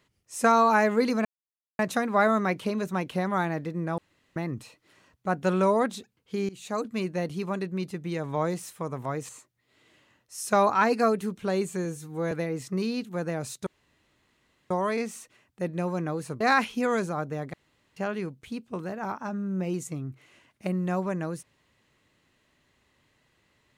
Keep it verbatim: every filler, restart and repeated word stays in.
So I really, when I joined Y WAM, I came with my camera and I didn't know what it meant. But the Lord, He showed me that He wanted me to be a voice for the voice. So I go to places where there is need, where there are sto- stories that no one knows about. There are heroes out there, I tell you, people that are amazing and no one knows.